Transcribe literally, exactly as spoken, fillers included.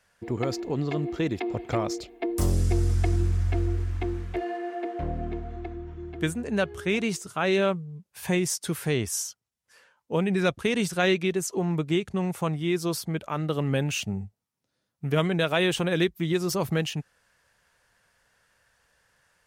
Du hörst unseren Predigt-Podcast. Wir sind in der Predigtreihe Face to Face. Und in dieser Predigtreihe geht es um Begegnungen von Jesus mit anderen Menschen. Und wir haben in der Reihe schon erlebt, wie Jesus auf Menschen